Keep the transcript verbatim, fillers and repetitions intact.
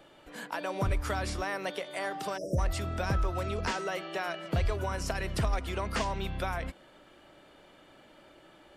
I don't wanna crash land like an airplane. Want you back, but when you act like that, like a one-sided talk, you don't call me back.